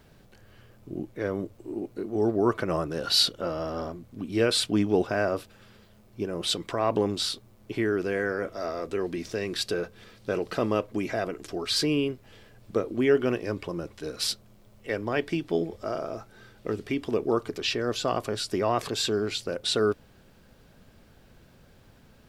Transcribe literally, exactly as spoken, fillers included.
And we're working on this. Uh, yes, we will have, you know, some problems here or there. Uh, there will be things to that'll come up we haven't foreseen, but we are going to implement this. And my people, uh, or the people that work at the sheriff's office, the officers that serve